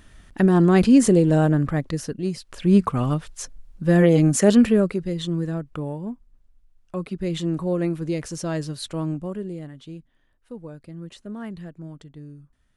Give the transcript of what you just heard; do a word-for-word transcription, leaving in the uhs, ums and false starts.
A man might easily learn and practice at least three crafts, varying sedentary occupation with outdoor, occupation calling for the exercise of strong bodily energy, for work in which the mind had more to do.